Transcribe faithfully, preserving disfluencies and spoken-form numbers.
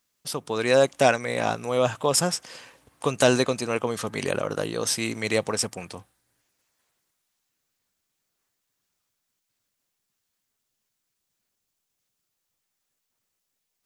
o podría adaptarme a nuevas cosas con tal de continuar con mi familia, la verdad, yo sí me iría por ese punto.